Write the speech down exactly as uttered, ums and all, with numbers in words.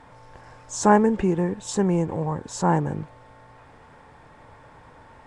Simon Peter, Simeon or Simon.